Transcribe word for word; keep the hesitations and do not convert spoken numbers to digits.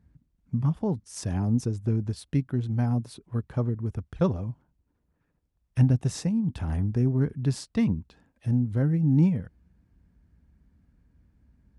muffled sounds as though the speakers' mouths were covered with a pillow, and at the same time they were distinct and very near.